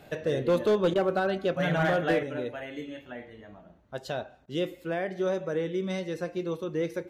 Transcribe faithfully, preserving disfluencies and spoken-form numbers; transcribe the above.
कहते हैं दोस्तों, भैया बता रहे हैं कि अपना नंबर दे देंगे। बरेली में फ्लाइट है हमारा। अच्छा, ये फ्लैट जो है बरेली में है, जैसा कि दोस्तों देख सकते